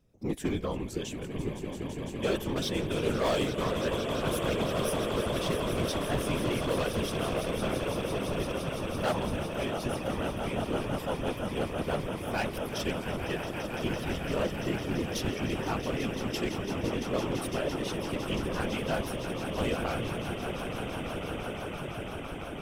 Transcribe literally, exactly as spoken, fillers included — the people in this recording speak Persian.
میتونید آموزش ببینید. یادتون باشه این دوره رایگان هست. اگه خواستید باشه هیچ هزینه‌ای بابتش نباید چیزی که من باید نخوام بگم فکت چک میگه اینکه یاد بگیرید چجوری حقایق رو چک میکنید و مطمئن بشید که این حقیقت آیا هست.